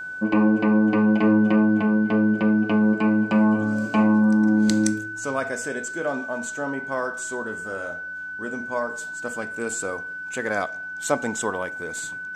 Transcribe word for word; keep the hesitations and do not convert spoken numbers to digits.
So like I said, it's good on, on strummy parts, sort of uh, rhythm parts, stuff like this, so check it out. Something sort of like this.